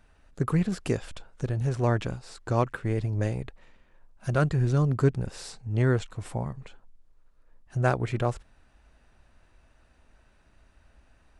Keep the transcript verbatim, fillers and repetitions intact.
The greatest gift that in his largesse God creating made, and unto his own goodness nearest conformed, and that which he doth